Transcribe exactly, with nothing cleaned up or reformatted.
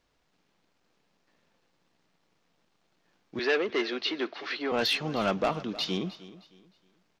Vous avez des outils de configuration dans la barre d'outils.